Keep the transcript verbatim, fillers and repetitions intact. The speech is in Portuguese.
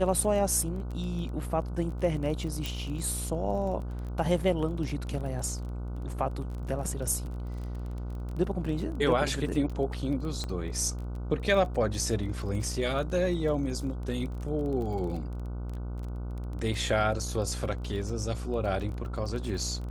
ela só é assim, e o fato da internet existir só tá revelando o jeito que ela é assim, o fato dela ser assim. Deu pra compreender? Eu acho que tem um pouquinho dos dois. Porque ela pode ser influenciada e ao mesmo tempo deixar suas fraquezas aflorarem por causa disso.